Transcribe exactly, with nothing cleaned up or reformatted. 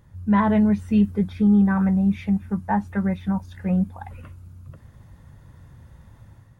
Madden received a Genie nomination for Best Original Screenplay.